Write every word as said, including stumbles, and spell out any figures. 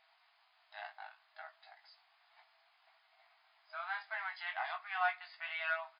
uh, dark text. So that's pretty much it. I hope you liked this video.